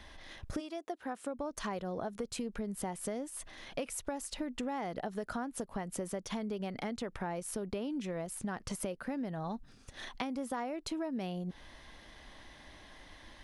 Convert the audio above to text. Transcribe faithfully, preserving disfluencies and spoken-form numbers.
pleaded the preferable title of the two princesses, expressed her dread of the consequences attending an enterprise so dangerous, not to say criminal, and desired to remain